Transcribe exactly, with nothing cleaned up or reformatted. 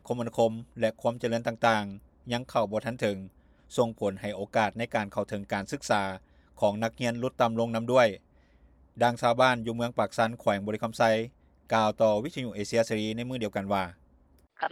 คมนาคมและความเจริญต่างๆยังเข้าบ่ทันถึงส่งผลให้โอกาสในการเข้าถึงการศึกษาของนักเรียนลดต่ำลงนําด้วยดังชาวบ้านอยู่เมืองปากสันแขวงบริคำไซกล่าวต่อวิทยุเอเชียซีในมื้อเดียวกันว่า